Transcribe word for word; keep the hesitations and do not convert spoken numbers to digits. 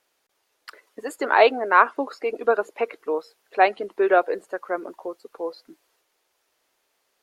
Es ist dem eigenen Nachwuchs gegenüber respektlos, Kleinkindbilder auf Instagram und Co. zu posten.